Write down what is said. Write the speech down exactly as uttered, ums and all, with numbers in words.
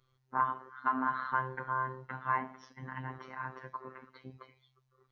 War Ramachandran bereits in einer Theatergruppe tätig?